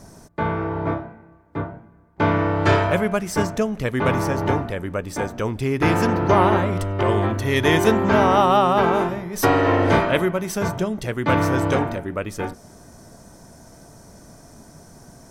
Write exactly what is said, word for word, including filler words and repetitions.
Everybody says don't, everybody says don't, everybody says don't, it isn't right, don't, it isn't nice. Everybody says don't, everybody says don't, everybody says